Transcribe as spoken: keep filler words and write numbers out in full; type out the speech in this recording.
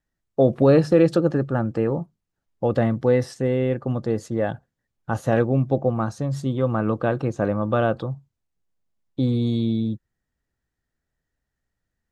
O puede ser esto que te planteo, o también puede ser, como te decía, hacer algo un poco más sencillo, más local, que sale más barato. Y